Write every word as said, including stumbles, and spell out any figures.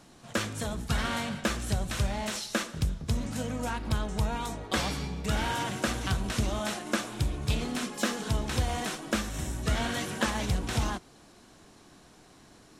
So fine, so fresh. Who could rock my world? Oh God, I'm caught into her web. Feel like I am pop.